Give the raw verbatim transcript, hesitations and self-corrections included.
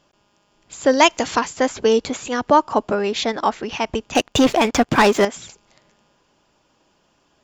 Select the fastest way to Singapore Corporation of Rehabilitative Enterprises.